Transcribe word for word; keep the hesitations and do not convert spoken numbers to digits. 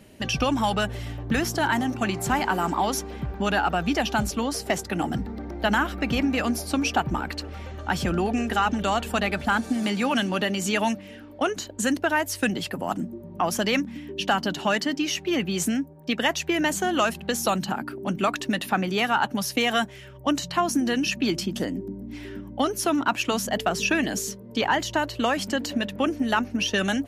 mit Sturmhaube, löste einen Polizeialarm aus, wurde aber widerstandslos festgenommen. Danach begeben wir uns zum Stadtmarkt. Archäologen graben dort vor der geplanten Millionenmodernisierung und sind bereits fündig geworden. Außerdem startet heute die Spielwiesen. Die Brettspielmesse läuft bis Sonntag und lockt mit familiärer Atmosphäre und tausenden Spieltiteln. Und zum Abschluss etwas Schönes. Die Altstadt leuchtet mit bunten Lampenschirmen